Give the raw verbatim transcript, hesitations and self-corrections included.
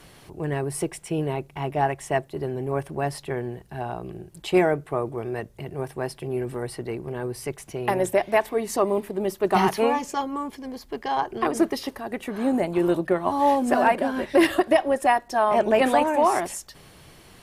When I was sixteen, I, I got accepted in the Northwestern um, Cherub program at, at Northwestern University when I was sixteen. And is that, that's where you saw Moon for the Misbegotten? That's where I saw Moon for the Misbegotten. I was at the Chicago Tribune then, you little girl. Oh, so my I, God. That was at, um, at Lake, in Forest. Lake Forest.